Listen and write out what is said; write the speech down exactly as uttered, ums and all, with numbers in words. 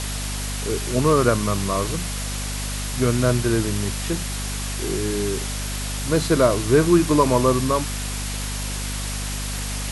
Onu öğrenmem lazım. Yönlendirebilmek için. Ee, mesela web uygulamalarından